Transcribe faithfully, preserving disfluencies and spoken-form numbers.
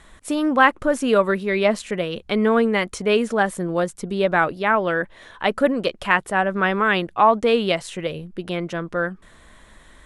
Seeing Black Pussy over here yesterday, and knowing that today's lesson was to be about Yowler, I couldn't get cats out of my mind all day yesterday, began Jumper.